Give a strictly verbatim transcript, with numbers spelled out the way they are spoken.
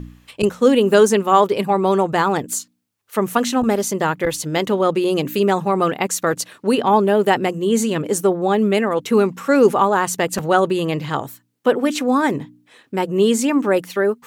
including those involved in hormonal balance. From functional medicine doctors to mental well-being and female hormone experts, we all know that magnesium is the one mineral to improve all aspects of well-being and health. But which one? Magnesium Breakthrough